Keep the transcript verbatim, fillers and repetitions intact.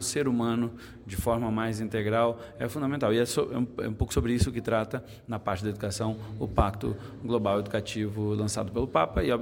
O ser humano de forma mais integral é fundamental. E é, so, é um pouco sobre isso que trata, na parte da educação, o Pacto Global Educativo lançado pelo Papa e,